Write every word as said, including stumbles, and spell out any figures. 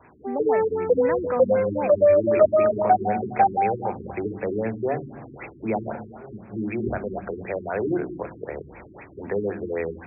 Đúng rồi, nó còn vậy. Còn nếu mà experiencia, digamos, vivir también la experiencia de Madrid, pues eh, entonces eh,